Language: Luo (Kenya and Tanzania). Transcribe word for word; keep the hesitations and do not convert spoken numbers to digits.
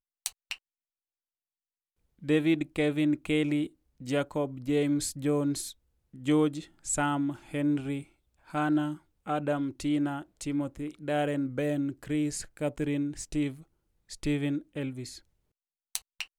David, Kevin, Kelly, Jacob, James, Jones, George, Sam, Henry, Hannah, Adam, Tina, Timothy, Darren, Ben, Chris, Catherine, Steve, Steven, Elvis.